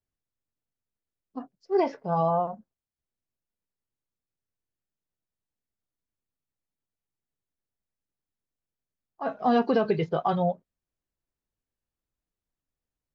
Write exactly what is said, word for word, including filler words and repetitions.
あ、そうですか？あ、あ、焼くだけです。あの、